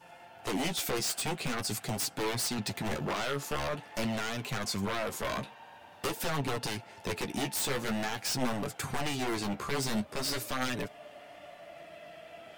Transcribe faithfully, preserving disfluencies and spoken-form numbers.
They each face two counts of conspiracy to commit wire fraud and nine counts of wire fraud. If found guilty, they could each serve a maximum of twenty years in prison plus a fine of